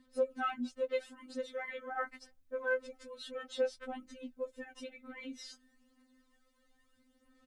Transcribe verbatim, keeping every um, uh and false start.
Sometimes the difference is very marked, amounting to as much as twenty or thirty degrees.